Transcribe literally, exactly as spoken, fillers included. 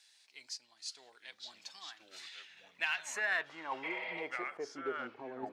inks in my store at one time. That said, you know, we mix it fifty different colors.